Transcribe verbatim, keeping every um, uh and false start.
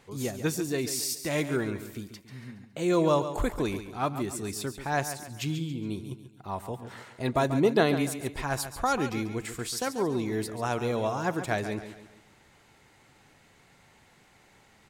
Yeah, this is a staggering feat. A O L quickly, obviously, surpassed Genie, awful, and by the mid nineties, it passed Prodigy, which for several years allowed A O L advertising